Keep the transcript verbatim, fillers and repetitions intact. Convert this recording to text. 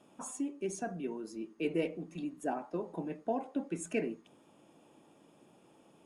Bassi e sabbiosi ed è utilizzato come porto peschereccio.